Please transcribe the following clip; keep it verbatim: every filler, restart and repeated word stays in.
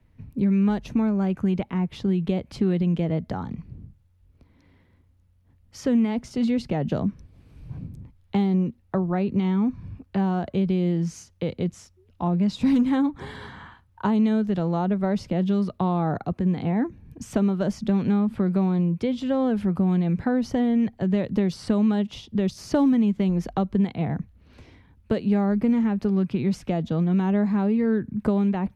You're much more likely to actually get to it and get it done. So next is your schedule. And uh, right now, uh, it is, it, it's August right now. I know that a lot of our schedules are up in the air. Some of us don't know if we're going digital, if we're going in person. There, there's so much, there's so many things up in the air. But you're going to have to look at your schedule. No matter how you're going back